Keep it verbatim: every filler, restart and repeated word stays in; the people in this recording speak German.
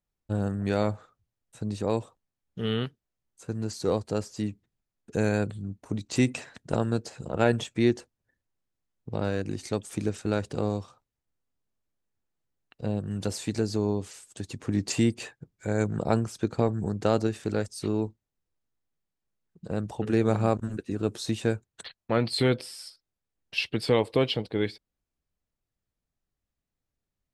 Ähm, ja, finde ich auch. Mhm. Findest du auch, dass die ähm, Politik damit reinspielt? Weil ich glaube, viele vielleicht auch, ähm, dass viele so f- durch die Politik ähm, Angst bekommen und dadurch vielleicht so ähm, Probleme Mhm. haben mit ihrer Psyche. Meinst du jetzt speziell auf Deutschland gerichtet?